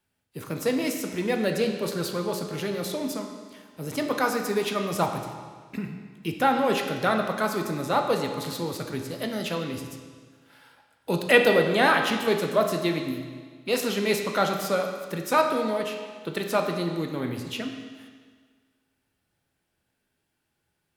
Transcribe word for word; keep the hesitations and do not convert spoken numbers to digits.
И в конце месяца, примерно день после своего сопряжения с Солнцем, а затем показывается вечером на западе. И та ночь, когда она показывается на западе после своего сокрытия, это начало месяца. От этого дня отчитывается двадцать девять дней. Если же месяц покажется в тридцатую ночь, то тридцатый день будет новомесячем.